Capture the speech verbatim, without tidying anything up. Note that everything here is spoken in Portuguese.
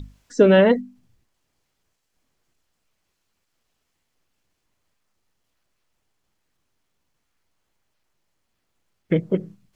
Isso, né?